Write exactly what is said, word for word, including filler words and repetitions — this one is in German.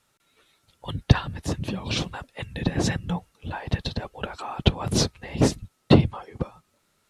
Und damit sind wir auch schon am Ende der Sendung, leitete der Moderator zum nächsten Thema über.